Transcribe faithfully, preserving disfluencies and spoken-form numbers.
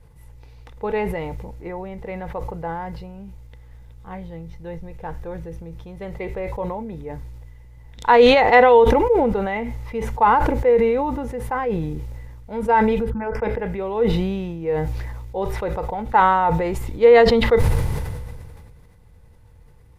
Por exemplo, eu entrei na faculdade em... Ai, gente, dois mil e quatorze, dois mil e quinze, entrei para economia. Aí era outro mundo, né? Fiz quatro períodos e saí. Uns amigos meus foi para biologia, outros foi para contábeis. E aí a gente foi